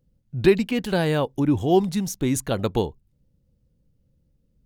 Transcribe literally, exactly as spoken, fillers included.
dedicated ആയ ഒരു home gym space കണ്ടപ്പോ